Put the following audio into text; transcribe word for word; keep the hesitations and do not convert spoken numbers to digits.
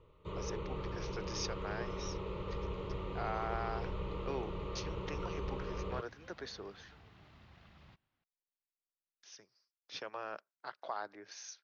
as repúblicas tradicionais. Ah, oh, tinha, tem uma república que mora trinta pessoas. Sim, chama Aquários.